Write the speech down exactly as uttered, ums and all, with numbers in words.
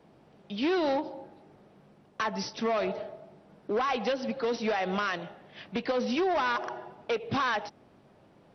you are destroyed. Why? Just because you are a man. Because you are a part